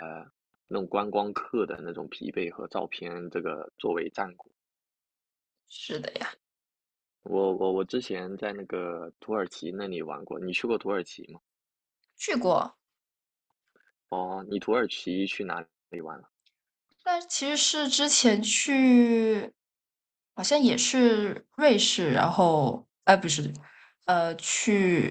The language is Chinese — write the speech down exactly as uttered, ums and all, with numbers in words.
呃那种观光客的那种疲惫和照片，这个作为战果。是的呀。我我我之前在那个土耳其那里玩过，你去过土耳其吗？去过，哦，你土耳其去哪里玩了？但其实是之前去，好像也是瑞士，然后，哎，不是，呃，去